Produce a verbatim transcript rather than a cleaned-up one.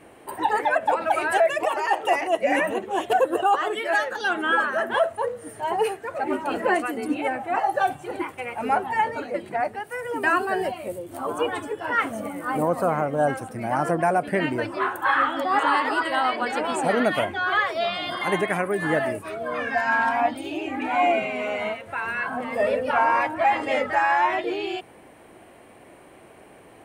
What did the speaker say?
यहाँ सब डाला फेर लिया ना तो अरे जगह हर कोई दिया दिए